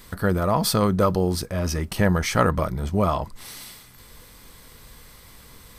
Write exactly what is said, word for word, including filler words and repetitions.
that also doubles as a camera shutter button as well.